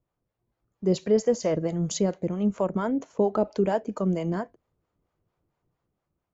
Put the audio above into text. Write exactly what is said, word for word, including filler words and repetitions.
Després de ser denunciat per un informant, fou capturat i condemnat.